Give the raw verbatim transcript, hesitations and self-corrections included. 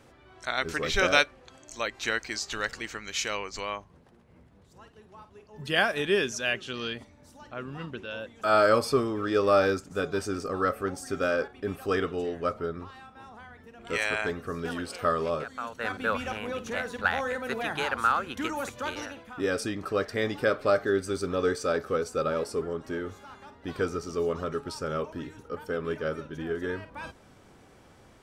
I'm pretty like sure that. that like joke is directly from the show as well. Yeah, it is actually. I remember that. I also realized that this is a reference to that inflatable weapon. That's yeah. the thing from the used car lot. All them Bill handicap placards. If you get them all, you get the gear. Yeah, so you can collect handicap placards. There's another side quest that I also won't do, because this is a one hundred percent L P of Family Guy the video game.